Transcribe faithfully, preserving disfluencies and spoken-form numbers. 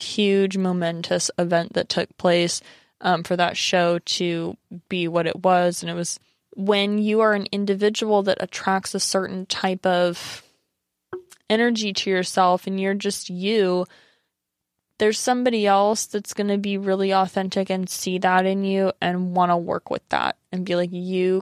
huge momentous event that took place um, for that show to be what it was. And it was when you are an individual that attracts a certain type of energy to yourself and you're just you, there's somebody else that's going to be really authentic and see that in you and want to work with that and be like, you